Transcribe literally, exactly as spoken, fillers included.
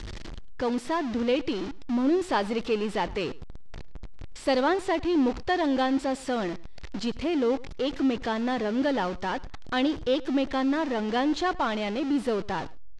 कंसात धुलेटी म्हणून साजरी केली जाते. सर्वांसाठी मुक्त रंगांचा सण, जिथे लोक एकमेकांना रंग लावतात आणि एकमेकांना रंगांच्या पाण्याने भिजवतात.